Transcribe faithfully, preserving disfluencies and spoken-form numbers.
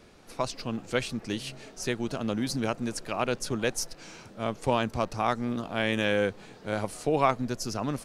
Fast schon wöchentlich sehr gute Analysen. Wir hatten jetzt gerade zuletzt äh, vor ein paar Tagen eine äh, hervorragende Zusammenfassung